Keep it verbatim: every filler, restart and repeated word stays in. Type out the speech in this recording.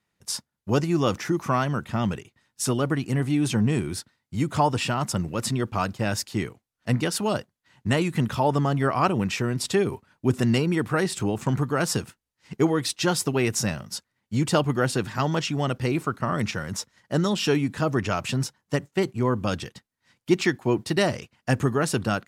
Whether you love true crime or comedy, celebrity interviews or news, you call the shots on what's in your podcast queue. And guess what? Now you can call them on your auto insurance too with the Name Your Price tool from Progressive. It works just the way it sounds. You tell Progressive how much you want to pay for car insurance, and they'll show you coverage options that fit your budget. Get your quote today at progressive dot